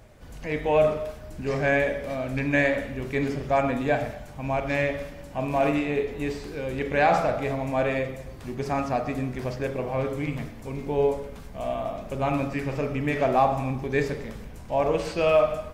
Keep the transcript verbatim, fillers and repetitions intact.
एक और जो है निर्णय जो केंद्र सरकार ने लिया है, हमारे हमारी ये ये ये प्रयास था कि हम हमारे जो किसान साथी जिनकी फसलें प्रभावित हुई हैं उनको प्रधानमंत्री फसल बीमे का लाभ हम उनको दे सकें। और उस